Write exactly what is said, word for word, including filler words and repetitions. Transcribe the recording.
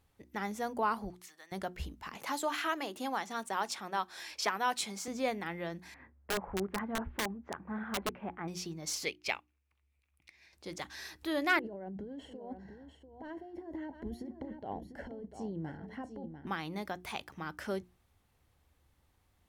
男生刮胡子的那个品牌，他说他每天晚上只要想到想到全世界的男人的胡子，他就会疯长，那他就可以安心的睡觉。就这样，对，那有人不是说巴菲特他不是不懂科技吗？他不买那个 tech 吗？科